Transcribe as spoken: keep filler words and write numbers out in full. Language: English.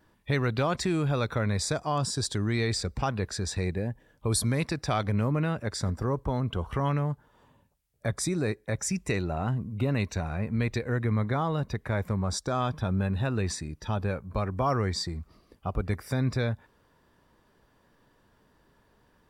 Heredatu helicarnesea systeries apodexis hede, hos meta tagonomena ex anthropon to chrono, exile, exitela genetai, meta ergamagala te kaithomasta ta menhelesi, ta de barbaroisi, apodicthente